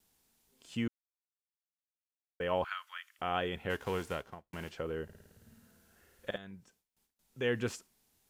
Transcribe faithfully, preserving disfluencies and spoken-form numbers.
cute. They all have like eye and hair colors that complement each other, and they're just